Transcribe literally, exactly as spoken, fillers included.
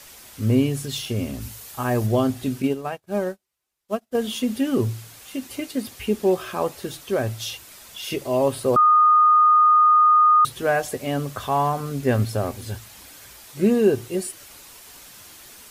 Miss Shin, I want to be like her. What does she do? She teaches people how to stretch. She also stress and calm themselves. Good. It's